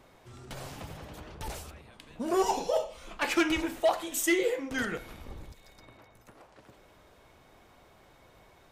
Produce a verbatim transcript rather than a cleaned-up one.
Whoa! I couldn't even fucking see him, dude!